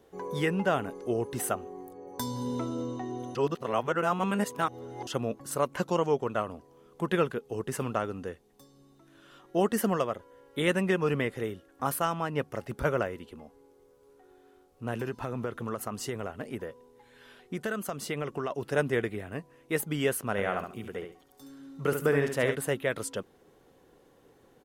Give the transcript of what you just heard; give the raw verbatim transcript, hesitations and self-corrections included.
എന്താണ് ഓട്ടിസം? ക്ഷമോ ശ്രദ്ധക്കുറവോ കൊണ്ടാണോ കുട്ടികൾക്ക് ഓട്ടിസം ഉണ്ടാകുന്നത്? ഓട്ടിസമുള്ളവർ ഏതെങ്കിലും ഒരു മേഖലയിൽ അസാമാന്യ പ്രതിഭകളായിരിക്കുമോ? നല്ലൊരു ഭാഗം പേർക്കുമുള്ള സംശയങ്ങളാണ് ഇത്. ഇത്തരം സംശയങ്ങൾക്കുള്ള ഉത്തരം തേടുകയാണ് എസ് ബി എസ് മലയാളം ഇവിടെ. ബ്രിസ്ബനിൽ ചൈൽഡ് സൈക്യാട്രിസ്റ്റും